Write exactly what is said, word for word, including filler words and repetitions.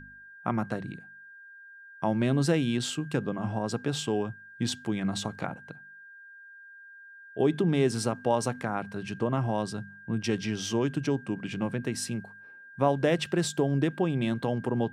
a mataria. Ao menos é isso que a Dona Rosa Pessoa expunha na sua carta. Oito meses após a carta de Dona Rosa, no dia dezoito de outubro de noventa e cinco, Valdete prestou um depoimento a um promotor